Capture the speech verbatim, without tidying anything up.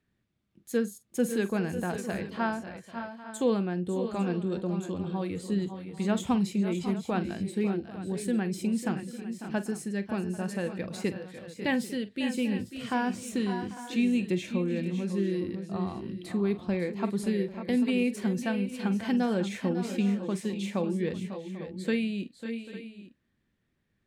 这这次的灌篮大赛，他做了蛮多高难度的动作，然后也是比较创新的一些灌篮，所以我是蛮欣赏他这次在灌篮大赛的表现。但是毕竟他是 G League 的球员，或是嗯 two way player， 他不是 N B A 场上常看到的球星或是球员，所以所以。